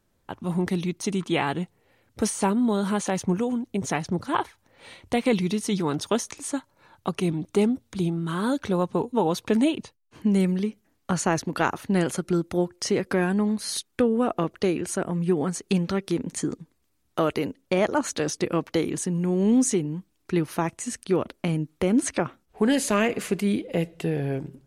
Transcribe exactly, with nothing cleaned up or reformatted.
hvor hun kan lytte til dit hjerte. På samme måde har seismologen en seismograf, der kan lytte til jordens rystelser, og gennem dem blive meget klogere på vores planet. Nemlig, og seismografen er altså blevet brugt til at gøre nogle store opdagelser om jordens indre gennem tiden. Og den allerstørste opdagelse nogensinde blev faktisk gjort af en dansker. Hun er sej, fordi at øh,